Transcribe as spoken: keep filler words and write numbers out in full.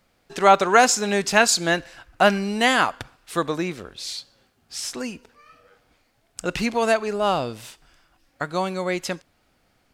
throughout the rest of the New Testament, a nap for believers. Sleep. The people that we love are going away temporarily.